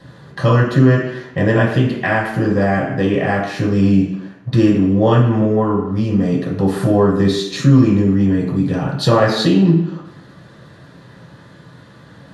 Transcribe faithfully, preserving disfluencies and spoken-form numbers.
color to it. And then I think after that, they actually did one more remake before this truly new remake we got. So I've seen